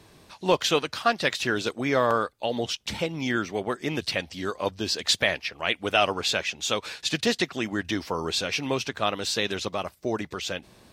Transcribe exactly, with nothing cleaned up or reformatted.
Look, so the context here is that we are almost ten years, well, we're in the tenth year of this expansion, right, without a recession. So statistically, we're due for a recession. Most economists say there's about a forty percent